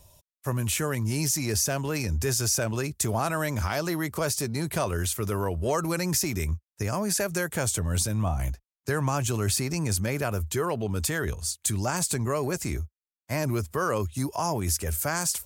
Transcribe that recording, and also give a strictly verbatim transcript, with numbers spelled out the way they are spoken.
From ensuring easy assembly and disassembly to honoring highly requested new colors for their award-winning seating, they always have their customers in mind. Their modular seating is made out of durable materials to last and grow with you. And with Burrow, you always get fast,